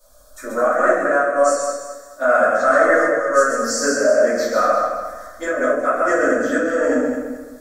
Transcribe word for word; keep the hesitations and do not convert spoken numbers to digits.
To ride that bus, uh, tire first and sit that big stop. You know, I'm given a gym